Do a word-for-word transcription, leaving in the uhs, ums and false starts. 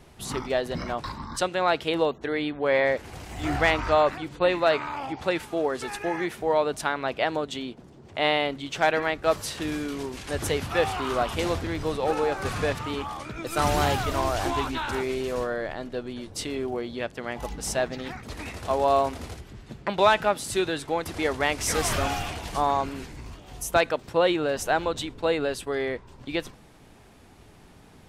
so if you guys didn't know. Something like Halo three where you rank up, you play like, you play fours. It's four v four all the time like M L G. And you try to rank up to, let's say, fifty. Like Halo three goes all the way up to fifty. It's not like, you know, M W three or M W two where you have to rank up to seventy. Oh well, on Black Ops two, there's going to be a rank system. Um, it's like a playlist, M L G playlist, where you get to